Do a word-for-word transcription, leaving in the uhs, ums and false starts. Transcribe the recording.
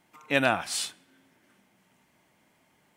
in us.